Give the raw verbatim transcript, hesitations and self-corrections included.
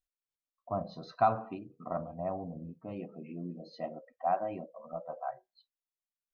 Quan s'escalfi, remeneu una mica i afegiu-hi la ceba picada i el pebrot a talls.